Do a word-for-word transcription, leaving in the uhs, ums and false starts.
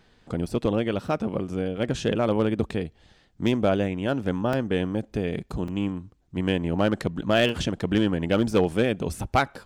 אני עושה אותו על רגל אחת, אבל זה רגע שאלה לבוא להגיד, אוקיי, מי הם בעלי העניין ומה הם באמת קונים ממני, או מה, מקבל, מה הערך שמקבלים ממני, גם אם זה עובד או ספק,